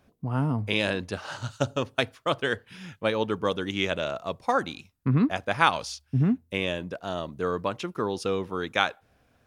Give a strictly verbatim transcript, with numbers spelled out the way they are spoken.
Wow. And uh, my brother, my older brother, he had a, a party mm-hmm. at the house. Mm-hmm. And um, there were a bunch of girls over. It got